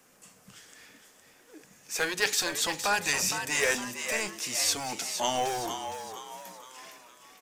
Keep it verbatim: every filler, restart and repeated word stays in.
Ça veut dire que ce ne sont pas des idéalités qui sont en haut.